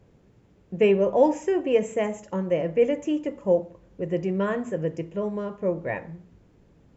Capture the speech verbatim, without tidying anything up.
They will also be assessed on their ability to cope with the demands of a diploma programme.